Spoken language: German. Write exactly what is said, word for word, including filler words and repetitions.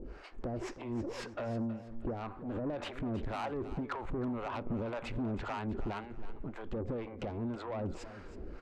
Das ist ähm, ja, ein relativ neutrales Mikrofon oder hat einen relativ neutralen Klang und wird deswegen gerne so als